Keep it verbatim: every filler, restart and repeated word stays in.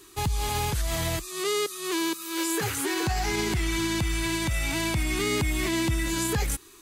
Sexy lady.